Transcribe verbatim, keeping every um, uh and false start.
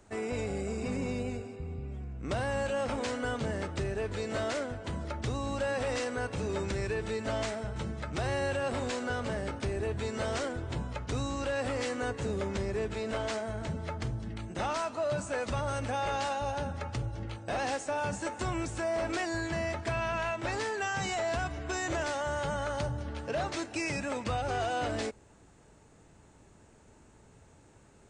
मैं रहूं ना मैं तेरे बिना, तू रहे ना तू मेरे बिना। मैं रहूं ना मैं तेरे बिना, तू रहे ना तू मेरे बिना। धागों से बांधा एहसास तुमसे मिलने का, मिलना ये अपना रब की रुबाई।